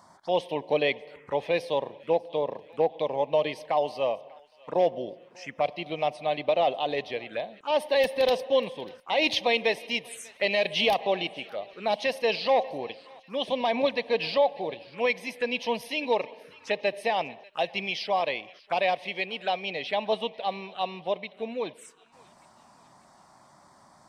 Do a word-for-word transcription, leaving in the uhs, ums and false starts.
fostul coleg, profesor, doctor, doctor honoris causa Robu și Partidul Național Liberal alegerile, asta este răspunsul. Aici vă investiți energia politică. În aceste jocuri nu sunt mai mult decât jocuri. Nu există niciun singur cetățean al Timișoarei care ar fi venit la mine și am văzut, am, am vorbit cu mulți